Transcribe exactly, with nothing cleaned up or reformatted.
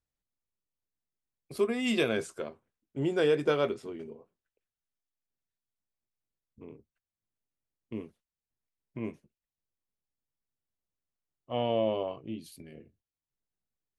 それいいじゃないですか。みんなやりたがる、そういうのは。うん。うん。うん。ああ、いいですね。